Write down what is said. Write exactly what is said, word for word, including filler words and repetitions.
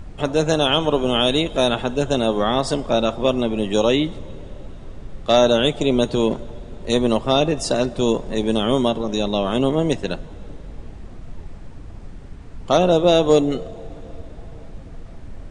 حدثنا عمرو بن علي قال حدثنا أبو عاصم قال أخبرنا ابن جريج قال عكرمة ابن خالد سألت ابن عمر رضي الله عنهما مثله. قال باب